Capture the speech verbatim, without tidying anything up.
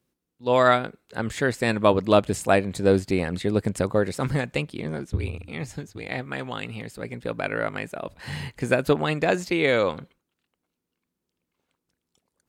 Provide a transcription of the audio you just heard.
Laura, I'm sure Sandoval would love to slide into those D Ms. You're looking so gorgeous. Oh my God, thank you. You're so sweet. You're so sweet. I have my wine here so I can feel better about myself because that's what wine does to you.